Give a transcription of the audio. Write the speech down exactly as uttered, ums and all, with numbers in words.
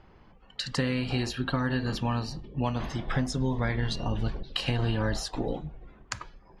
Today, he is regarded as one of, one of the principal writers of the Kailyard school.